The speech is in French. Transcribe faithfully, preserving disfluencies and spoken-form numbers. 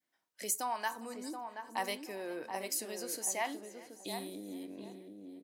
restant en harmonie, restant en harmonie avec, euh, avec, avec ce réseau social, réseau social et, et,